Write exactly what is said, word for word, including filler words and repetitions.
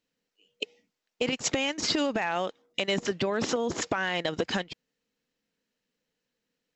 It expands to about and is the dorsal spine of the country.